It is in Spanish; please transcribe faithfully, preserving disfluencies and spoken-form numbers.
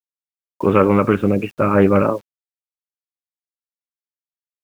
cosa con la persona que está ahí varado.